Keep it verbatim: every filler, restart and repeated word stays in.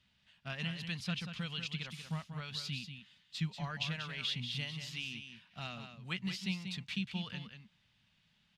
Uh, and it has been such a privilege to get a front row seat to our generation, Gen Z, uh, witnessing to people and